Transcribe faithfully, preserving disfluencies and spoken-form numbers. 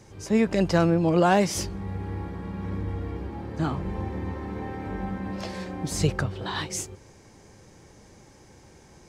So you can tell me more lies? No. I'm sick of lies.